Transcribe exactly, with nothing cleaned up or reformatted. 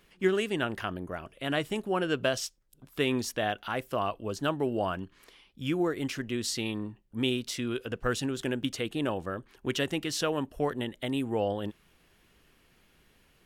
you're leaving on common ground. And I think one of the best things that I thought was, number one, you were introducing me to the person who was going to be taking over, which I think is so important in any role. And